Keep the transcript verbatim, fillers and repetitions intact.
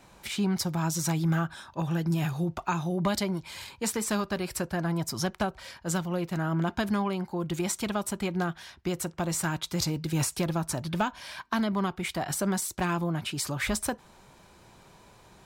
vším, co vás zajímá ohledně hub a houbaření. Jestli se ho tedy chcete na něco zeptat, zavolejte nám na pevnou linku dvě dva jedna pět pět čtyři dvě dva dva anebo napište es em es zprávu na číslo šest set